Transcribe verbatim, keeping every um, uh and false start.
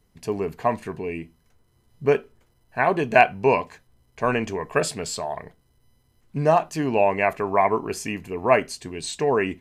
to live comfortably. But how did that book turn into a Christmas song? Not too long after Robert received the rights to his story,